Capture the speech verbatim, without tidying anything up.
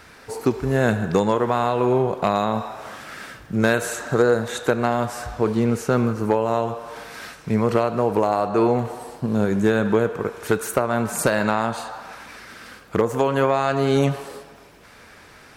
Postupně do normálu a dnes ve čtrnáct hodin jsem zvolal mimořádnou vládu, kde bude představen scénář rozvolňování.